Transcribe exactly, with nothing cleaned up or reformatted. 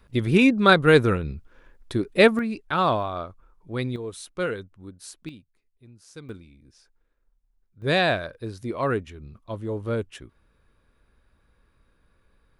Give heed, my brethren, to every hour when your spirit would speak in similes. There is the origin of your virtue.